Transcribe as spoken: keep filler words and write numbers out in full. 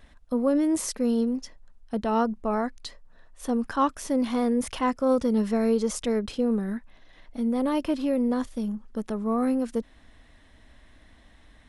A woman screamed, a dog barked, some cocks and hens cackled in a very disturbed humor, and then I could hear nothing but the roaring of the